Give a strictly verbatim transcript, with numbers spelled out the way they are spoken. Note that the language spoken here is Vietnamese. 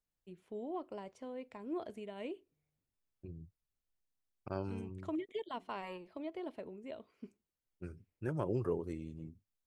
tỷ phú hoặc là chơi cá ngựa gì đấy. Ừ. Ừ, Ừm, không nhất thiết là phải không nhất thiết là phải uống rượu. ừ. Nếu mà uống rượu thì